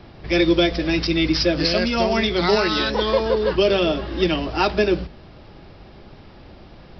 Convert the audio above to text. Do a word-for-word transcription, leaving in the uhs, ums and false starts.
I got to go back to nineteen eighty-seven. Yeah, some of y'all weren't even born yet. But, uh, you know, I've been a